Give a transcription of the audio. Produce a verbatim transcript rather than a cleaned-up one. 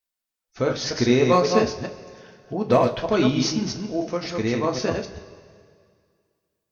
Forskrev av seg. Hun datt på isen og forskrev av seg.